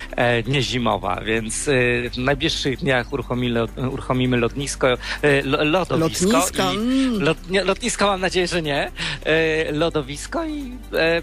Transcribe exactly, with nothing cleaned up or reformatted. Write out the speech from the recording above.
e, niezimowa, więc e, w najbliższych dniach uruchomimy, uruchomimy lotnisko, e, lodowisko. Lotnisko? I, lot, nie, lotnisko mam nadzieję, że nie. E, lodowisko i e,